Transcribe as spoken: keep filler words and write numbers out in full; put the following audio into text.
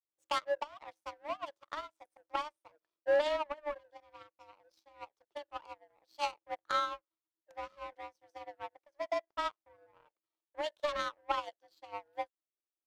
It's gotten better, so really to us it's a blessing. Now we want to get it out there and share it to people everywhere. Share it with all the hairdressers everywhere, because with that platform, right, we cannot wait to share this